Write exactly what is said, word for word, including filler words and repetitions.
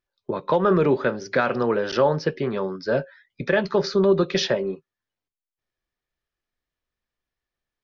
"Łakomym ruchem zgarnął leżące pieniądze i prędko wsunął do kieszeni."